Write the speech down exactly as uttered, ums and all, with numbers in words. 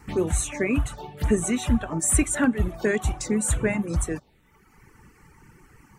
Quill Street, positioned on six hundred thirty-two square metres.